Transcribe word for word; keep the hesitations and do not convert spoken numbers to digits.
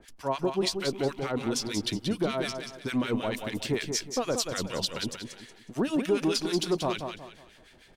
Probably spent more time listening to you guys than my wife and kids. Well, that's time well spent. Really good listening to the podcast.